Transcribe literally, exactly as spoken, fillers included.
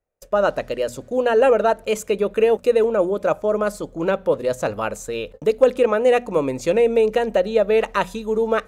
Espada atacaría a Sukuna. La verdad es que yo creo que de una u otra forma Sukuna podría salvarse. De cualquier manera, como mencioné, me encantaría ver a Higuruma